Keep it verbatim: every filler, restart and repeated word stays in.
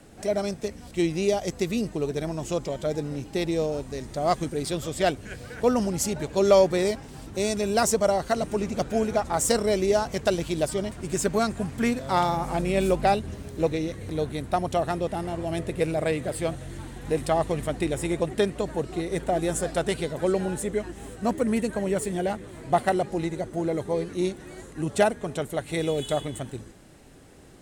Claramente que hoy día este vínculo que tenemos nosotros a través del Ministerio del Trabajo y Previsión Social con los municipios, con la O P D, es el enlace para bajar las políticas públicas, hacer realidad estas legislaciones y que se puedan cumplir a, a nivel local lo que, lo que estamos trabajando tan arduamente, que es la erradicación del trabajo infantil. Así que contentos porque esta alianza estratégica con los municipios nos permiten, como ya señalé, bajar las políticas públicas a los jóvenes y luchar contra el flagelo del trabajo infantil.